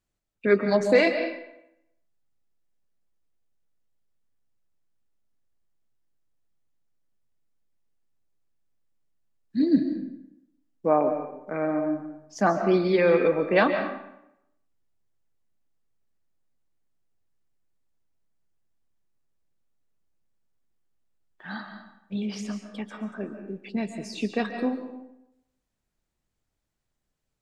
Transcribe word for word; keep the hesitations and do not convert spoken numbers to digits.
Tu veux commencer? Hmm. Waouh. Euh, c'est un pays euh, européen? mille huit cent quatre-vingt-treize. Oh, punaise, c'est super tôt.